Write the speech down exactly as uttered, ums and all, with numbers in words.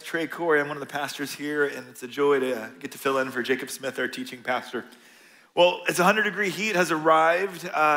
Trey Corey. I'm one of the pastors here, and it's a joy to get to fill in for Jacob Smith, our teaching pastor. Well, it's one hundred degree heat has arrived. Uh,